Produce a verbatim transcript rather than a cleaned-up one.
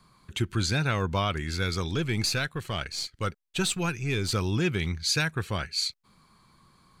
to present our bodies as a living sacrifice. But just what is a living sacrifice?